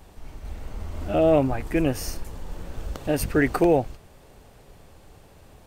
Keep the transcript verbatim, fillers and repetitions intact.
Oh my goodness, that's pretty cool.